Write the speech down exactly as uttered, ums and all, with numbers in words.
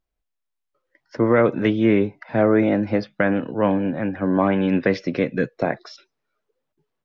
Throughout the year, Harry and his friend Ron and Hermione investigate the attacks.